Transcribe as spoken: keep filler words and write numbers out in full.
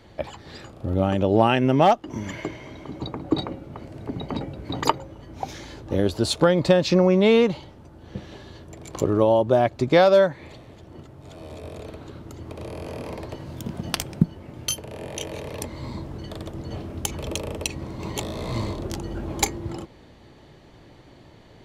We're going to line them up. There's the spring tension we need. Put it all back together.